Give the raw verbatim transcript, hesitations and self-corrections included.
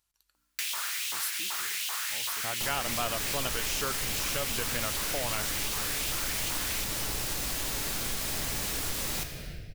I got him by the front of his shirt and shoved him in a corner.